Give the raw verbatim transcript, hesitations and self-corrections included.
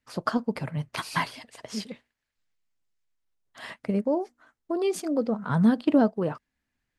약속하고 결혼했단 말이야, 사실. 그리고 혼인신고도 안 하기로 하고 약